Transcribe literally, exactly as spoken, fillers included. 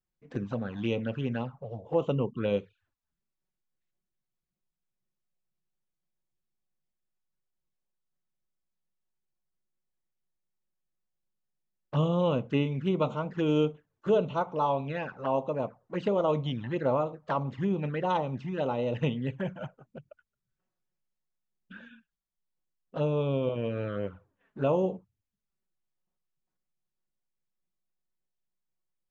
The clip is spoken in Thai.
ถึงสมัยเรียนนะพี่เนาะโอ้โหโคตรสนุกเลยเออจริงพี่บางครั้งคือเพื่อนทักเราเงี้ยเราก็แบบไม่ใช่ว่าเราหยิ่งนะพี่แต่แบบว่าจำชื่อมันไม่ได้มันชื่ออะไรอะไรอย่างเงี้ยเออแล้ว